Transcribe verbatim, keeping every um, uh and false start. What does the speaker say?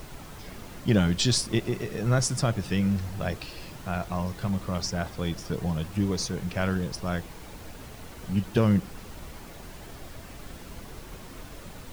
you know, just it, it, and that's the type of thing. Like uh, I'll come across athletes that want to do a certain category. It's like you don't